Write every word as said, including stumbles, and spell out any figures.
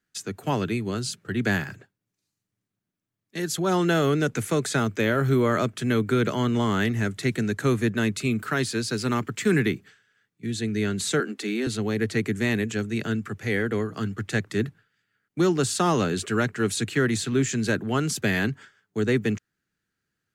The quality was pretty bad. It's well known that the folks out there who are up to no good online have taken the COVID nineteen crisis as an opportunity, using the uncertainty as a way to take advantage of the unprepared or unprotected. Will LaSala is Director of Security Solutions at OneSpan, where they've been